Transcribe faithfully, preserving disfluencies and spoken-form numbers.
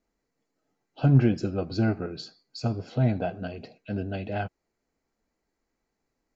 Hundreds of observers saw the flame that night and the night after.